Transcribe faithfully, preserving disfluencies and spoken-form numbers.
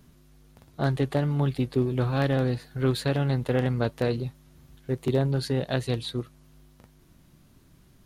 Ante tal multitud los árabes rehusaron entrar en batalla, retirándose hacia el sur.